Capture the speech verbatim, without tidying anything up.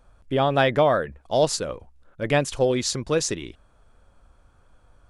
Be on thy guard, also, against holy simplicity.